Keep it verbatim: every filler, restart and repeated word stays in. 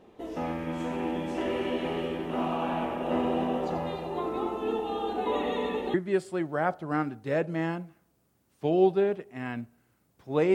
Previously wrapped around a dead man, folded and placed